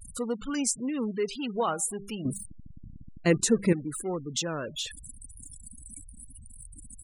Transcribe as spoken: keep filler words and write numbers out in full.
so the police knew that he was the thief and took him before the judge.